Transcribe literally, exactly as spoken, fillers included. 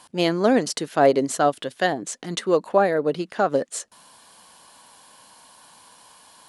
Man learns to fight in self-defense and to acquire what he covets.